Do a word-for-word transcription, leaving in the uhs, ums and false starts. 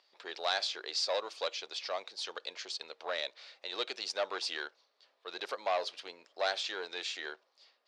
period last year, a solid reflection of the strong consumer interest in the brand. And you look at these numbers here for the different models between last year and this year,